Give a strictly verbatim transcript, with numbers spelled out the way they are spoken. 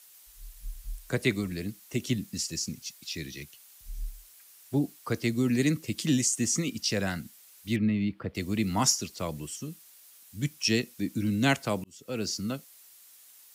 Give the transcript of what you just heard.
kategorilerin tekil listesini iç- içerecek. Bu kategorilerin tekil listesini içeren bir nevi kategori master tablosu, bütçe ve ürünler tablosu arasında